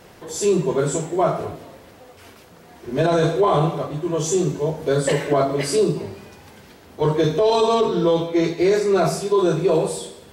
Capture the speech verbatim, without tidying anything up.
cinco, verso cuatro. Primera de Juan, capítulo cinco, versos cuatro y cinco. Porque todo lo que es nacido de Dios